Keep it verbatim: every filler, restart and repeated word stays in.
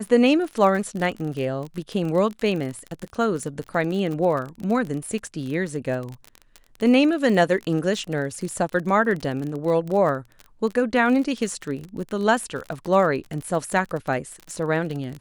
As the name of Florence Nightingale became world famous at the close of the Crimean War more than sixty years ago, the name of another English nurse who suffered martyrdom in the World War will go down into history with the luster of glory and self-sacrifice surrounding it.